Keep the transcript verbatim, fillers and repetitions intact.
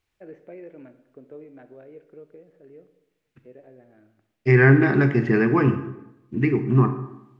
La de Spider-Man, con Tobey Maguire creo que salió. Era la... Era la, la que hacía de Gwen. Digo, no.